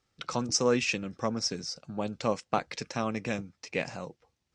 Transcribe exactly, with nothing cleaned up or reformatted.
consolation and promises and went off back to town again to get help.